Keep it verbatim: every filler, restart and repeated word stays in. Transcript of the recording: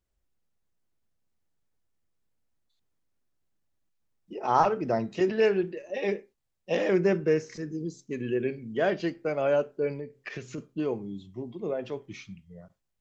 Ya harbiden kediler ev- evde beslediğimiz kedilerin gerçekten hayatlarını kısıtlıyor muyuz? Bu, bunu ben çok düşündüm ya.